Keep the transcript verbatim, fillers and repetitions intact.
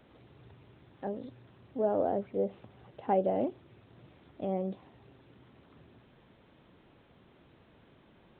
as well as this tie-dye. And